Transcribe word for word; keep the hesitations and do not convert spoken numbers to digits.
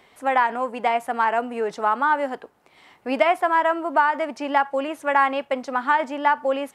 વડાનો વિદાય સમારંભ યોજવામાં આવ્યો હતો। વિદાય સમારંભ બાદ જિલ્લા પોલીસ વડાને પંચમહાલ જિલ્લા પોલીસ